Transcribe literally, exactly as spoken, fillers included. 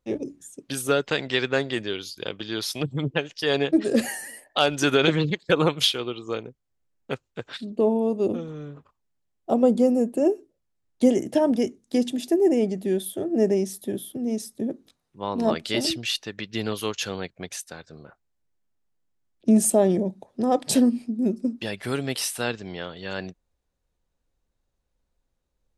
Evet. Biz zaten geriden geliyoruz ya, biliyorsun. Belki yani anca dönemeye kalamış oluruz hani. Doğru. Hmm. Ama gene de gel, tam ge- geçmişte nereye gidiyorsun? Nereye istiyorsun? Ne istiyorsun? Ne Vallahi yapacaksın? geçmişte bir dinozor çağına gitmek isterdim ben. İnsan yok. Ne yapacaksın? Ya görmek isterdim ya. Yani